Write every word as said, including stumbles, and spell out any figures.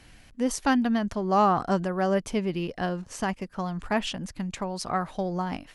This fundamental law of the relativity of psychical impressions controls our whole life.